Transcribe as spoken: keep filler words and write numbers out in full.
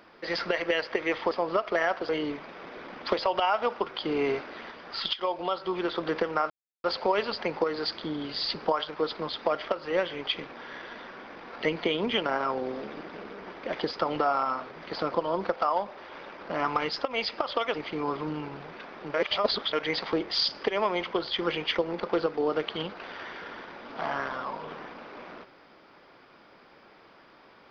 O risco da R B S T V foi dos atletas e foi saudável porque se tirou algumas dúvidas sobre determinadas coisas. Tem coisas que se pode, tem coisas que não se pode fazer. A gente até entende, né, o, a questão da a questão econômica e tal, é, mas também se passou, enfim, houve um, um a audiência foi extremamente positiva, a gente tirou muita coisa boa daqui. É,